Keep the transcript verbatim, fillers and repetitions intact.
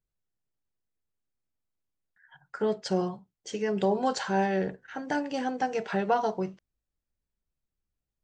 그렇죠. 지금 너무 잘 한 단계 한 단계 밟아가고 있